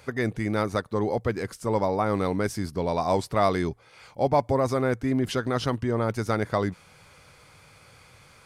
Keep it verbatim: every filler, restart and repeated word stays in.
Argentína, za ktorú opäť exceloval Lionel Messi, zdolala Austráliu. Oba porazené týmy však na šampionáte zanechali